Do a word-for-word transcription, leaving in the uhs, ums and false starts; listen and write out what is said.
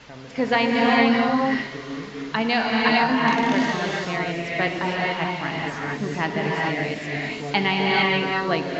Because I know, I know, I know, I haven't had a personal experience, but I have had friends who've had that experience, and I know, like,